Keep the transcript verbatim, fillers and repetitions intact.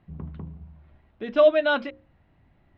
They told me not to...